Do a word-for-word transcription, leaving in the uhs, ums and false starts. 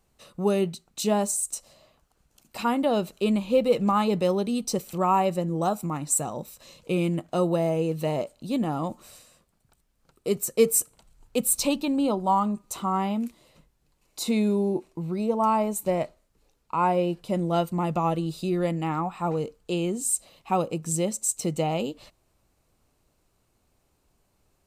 would just kind of inhibit my ability to thrive and love myself in a way that, you know, it's, it's, it's taken me a long time to realize that I can love my body here and now, how it is, how it exists today.